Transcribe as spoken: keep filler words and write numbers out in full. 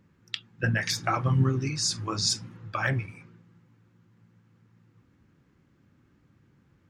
The next album release was Buy Me.